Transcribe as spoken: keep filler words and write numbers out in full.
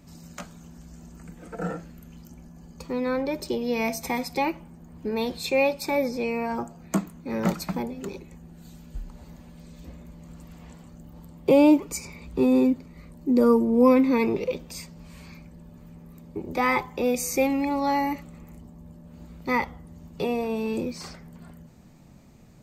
Turn on the T D S tester. Make sure it says zero. Now let's put it in. It's in the one hundreds. That is similar. That is